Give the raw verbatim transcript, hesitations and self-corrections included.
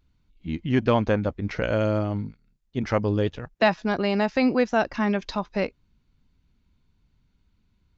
you, you don't end up in, tr- um, in trouble later. Definitely. And I think with that kind of topic,